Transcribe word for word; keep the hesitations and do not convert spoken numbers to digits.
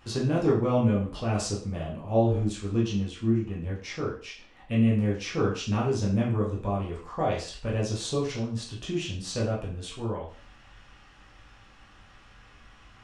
There's another well-known class of men, all whose religion is rooted in their church, and in their church not as a member of the body of Christ, but as a social institution set up in this world.